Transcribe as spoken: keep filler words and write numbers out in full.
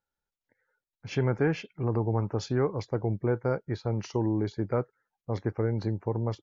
Així mateix, la documentació està completa i s'han sol·licitat els diferents informes